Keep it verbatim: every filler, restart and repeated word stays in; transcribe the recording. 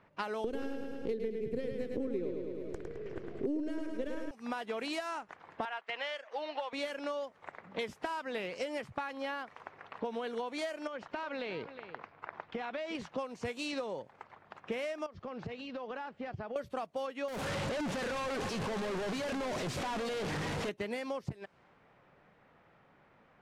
a lograr el veintitrés de julio una gran mayoría para tener un gobierno estable en España, como el gobierno estable que habéis conseguido, que hemos conseguido gracias a vuestro apoyo en Ferrol, y como el gobierno estable que tenemos en la...